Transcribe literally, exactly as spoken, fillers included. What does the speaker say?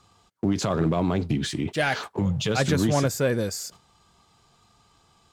Who are we talking about? Mike Busey. Jack, who just I just recent- want to say this.